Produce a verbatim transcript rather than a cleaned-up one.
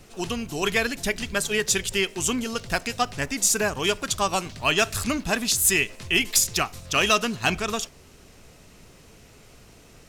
Udun Doğrugerlik Teknik Mesuliyet Şirketi uzun yıllık tədqiqat nəticəsində ro'yobga chiqargan hayotlikning parvishchisi X-ca joylardan hamkorlash